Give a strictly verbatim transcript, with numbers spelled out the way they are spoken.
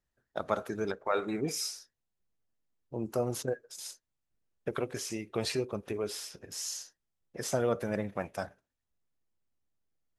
a partir de la cual vives. Entonces, yo creo que sí, coincido contigo, es, es, es algo a tener en cuenta.